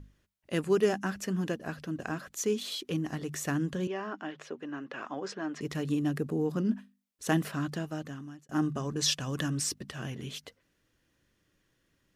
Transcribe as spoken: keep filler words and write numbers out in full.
Er wurde achtzehnhundertachtundachtzig in Alexandria als sogenannter Auslandsitaliener geboren. Sein Vater war damals am Bau des Staudamms beteiligt.